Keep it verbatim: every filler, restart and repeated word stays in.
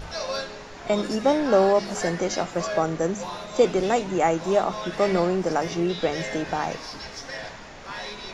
An even lower percentage of respondents said they like the idea of people knowing the luxury brands they buy.